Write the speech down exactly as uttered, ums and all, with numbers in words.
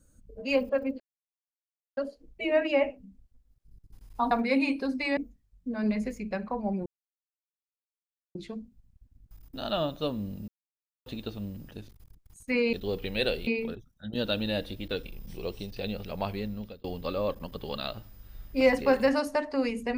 Y estos perritos viven bien, aunque están viejitos, viven, no necesitan como mucho. No, no, son chiquitos, son es- que Sí, tuve primero y pues el mío también era chiquito y duró quince años, lo más bien, nunca tuvo un dolor, nunca tuvo nada. y Así después de que esos tuviste